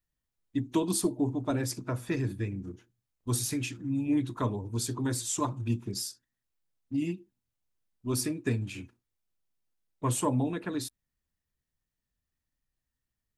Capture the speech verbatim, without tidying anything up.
e todo o seu corpo parece que está fervendo. Você sente muito calor, você começa a suar bicas e você entende. Com a sua mão naquela